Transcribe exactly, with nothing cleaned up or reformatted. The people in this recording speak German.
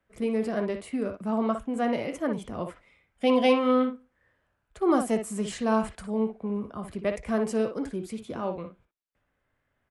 klingelte an der Tür. Warum machten seine Eltern nicht auf? Ring, ring! Thomas setzte sich schlaftrunken auf die Bettkante und rieb sich die Augen.